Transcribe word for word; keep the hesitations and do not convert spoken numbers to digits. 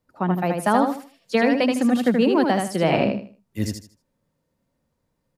Quantified Self. Jerry, thanks so much for being with us today. It's